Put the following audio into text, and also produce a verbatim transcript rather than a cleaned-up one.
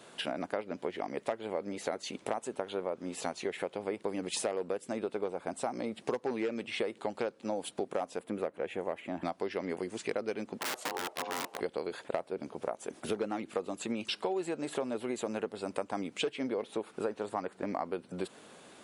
czy na każdym poziomie, także w administracji pracy, także w administracji oświatowej powinien być stale obecny i do tego zachęcamy i proponujemy dzisiaj konkretną współpracę w tym zakresie właśnie na poziomie Wojewódzkiej Rady Rynku Pracy, powiatowych rad rynku pracy z organami prowadzącymi szkoły z jednej strony, z drugiej strony reprezentantami przedsiębiorców zainteresowanych tym, aby